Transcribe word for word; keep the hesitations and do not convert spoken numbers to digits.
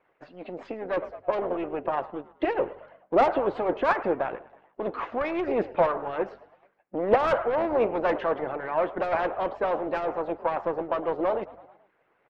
you can see that that's unbelievably possible to do. Well, that's what was so attractive about it. Well, the craziest part was, not only was I charging one hundred dollars, but I had upsells and downsells and cross-sells and bundles and all these